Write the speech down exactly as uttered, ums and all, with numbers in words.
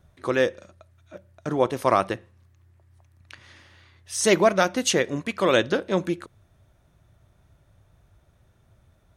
con le ruote forate. Se guardate c'è un piccolo L E D e un piccolo